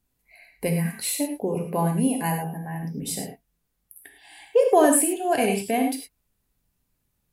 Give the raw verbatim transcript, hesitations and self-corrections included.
به نقش قربانی علاقه‌مند میشه. یه بازی رو اریک برن